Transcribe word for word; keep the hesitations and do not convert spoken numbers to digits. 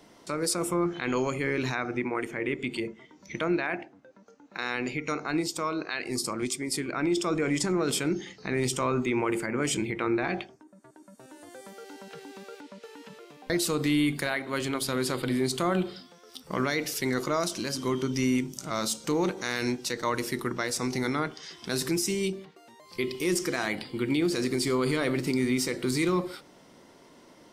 service offer, and over here you'll have the modified A P K. Hit on that and hit on uninstall and install, which means you'll uninstall the original version and install the modified version. Hit on that. Right, so the cracked version of Service Offer is installed. Alright, finger crossed. Let's go to the uh, store and check out if you could buy something or not. And as you can see, it is cracked. Good news, as you can see over here, everything is reset to zero.